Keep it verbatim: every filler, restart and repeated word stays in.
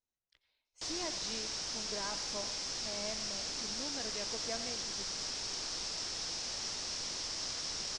Sia G un grafo e M il numero di accoppiamenti di